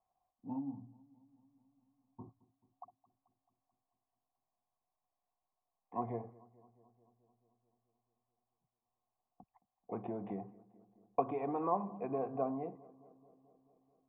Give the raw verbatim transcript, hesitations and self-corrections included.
Hmm. Ok, ok, ok. Ok, et maintenant, le dernier.